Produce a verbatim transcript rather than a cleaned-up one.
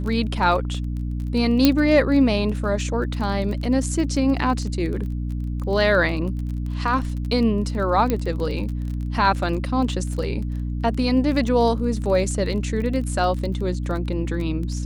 reed couch, the inebriate remained for a short time in a sitting attitude, glaring, half interrogatively, half unconsciously, at the individual whose voice had intruded itself into his drunken dreams.